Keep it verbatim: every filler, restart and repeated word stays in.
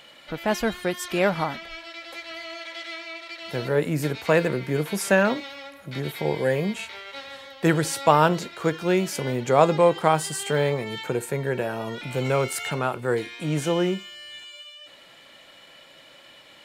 Professor Fritz Gerhard. They're very easy to play. They have a beautiful sound, a beautiful range. They respond quickly, so when you draw the bow across the string and you put a finger down, the notes come out very easily.